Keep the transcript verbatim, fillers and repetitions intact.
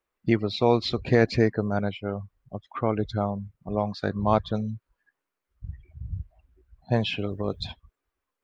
He was also caretaker manager of Crawley Town alongside Martin Hinshelwood.